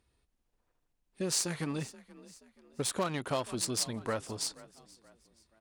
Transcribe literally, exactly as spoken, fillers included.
Yes, secondly, Raskolnikov was listening breathless.